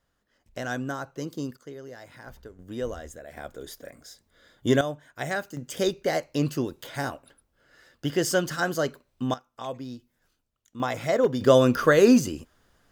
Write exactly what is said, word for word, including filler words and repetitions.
and I'm not thinking clearly, I have to realize that I have those things. You know, I have to take that into account, because sometimes like my, I'll be, my head will be going crazy.